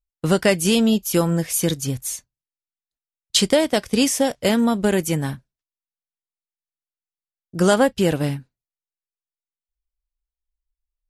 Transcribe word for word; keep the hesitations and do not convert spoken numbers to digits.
в Академии темных сердец. Читает актриса Эмма Бородина. Глава первая.